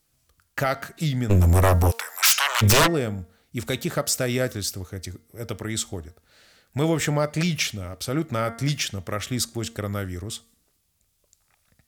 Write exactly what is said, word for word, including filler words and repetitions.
как именно мы работаем, что мы делаем и в каких обстоятельствах этих, это происходит. Мы, в общем, отлично, абсолютно отлично прошли сквозь коронавирус.